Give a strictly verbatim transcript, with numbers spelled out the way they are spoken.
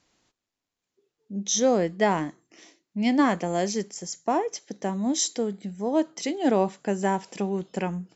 джой да не надо ложиться спать потому что у него тренировка завтра утром